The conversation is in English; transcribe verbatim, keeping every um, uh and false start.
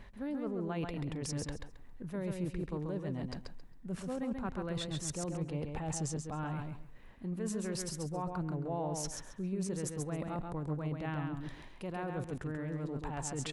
Very little light enters it. Very few people live in it. The floating population of Skeldregate passes it by, and visitors to the walk on the walls, who use it as the way up or the way down, get out of the dreary little passage